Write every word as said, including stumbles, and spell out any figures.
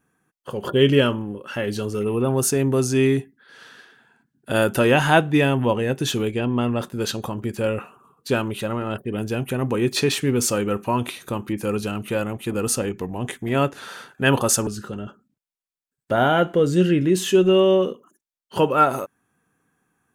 خب خیلی هم هیجان زده بودم واسه این بازی. تا یه حدی هم واقعیتشو بگم، من وقتی داشتم کامپیوتر جمع می‌کردم، من اخیراً جمع کردم، با یه چشمی به سایبرپانک کامپیوتر رو جمع کردم که داره سایبرپانک میاد، نمیخواستم بازی کنم. بعد بازی ریلیز شد و خب